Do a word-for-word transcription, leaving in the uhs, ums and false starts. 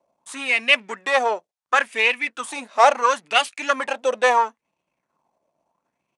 ਤੁਸੀਂ ਇੰਨੇ ਬੁੱਢੇ ਹੋ ਪਰ ਫਿਰ ਵੀ ਤੁਸੀਂ ਹਰ ਰੋਜ਼ ਦਸ ਕਿਲੋਮੀਟਰ ਤੁਰਦੇ ਹੋ।